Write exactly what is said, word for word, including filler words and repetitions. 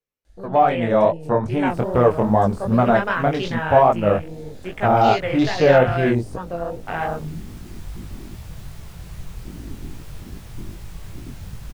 Vainio from Heath Performance man- managing partner. Uh, he shared his